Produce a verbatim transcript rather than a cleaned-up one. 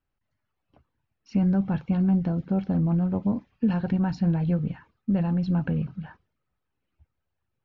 Siendo parcialmente autor del monólogo "Lágrimas en la lluvia", de la misma película.